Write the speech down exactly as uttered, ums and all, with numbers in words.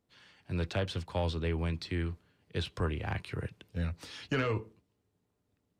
and the types of calls that they went to is pretty accurate. Yeah. You know,